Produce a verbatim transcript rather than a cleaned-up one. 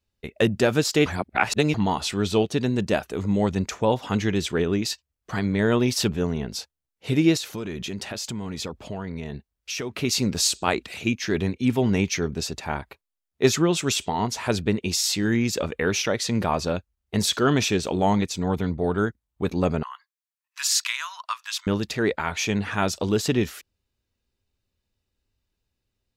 A devastating Hamas resulted in the death of more than twelve hundred Israelis, primarily civilians. Hideous footage and testimonies are pouring in, showcasing the spite, hatred, and evil nature of this attack. Israel's response has been a series of airstrikes in Gaza and skirmishes along its northern border with Lebanon. The scale of this military action has elicited